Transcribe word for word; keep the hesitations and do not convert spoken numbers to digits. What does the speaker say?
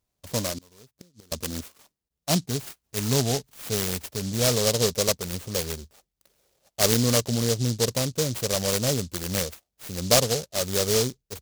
zona noroeste de la península. Antes, el lobo se extendía a lo largo de toda la península ibérica, habiendo una comunidad muy importante en Sierra Morena y en Pirineos. Sin embargo, a día de hoy